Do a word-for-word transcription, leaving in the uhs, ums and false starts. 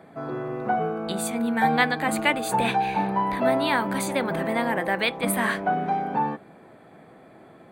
一緒に漫画の貸し借りして、たまにはお菓子でも食べながらだべってさ。